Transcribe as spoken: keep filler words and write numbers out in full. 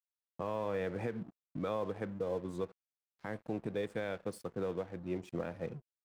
اه يعني بحب اه بحب اه بالظبط. حاجة تكون كده ايه فيها قصة كده والواحد يمشي معاها يعني.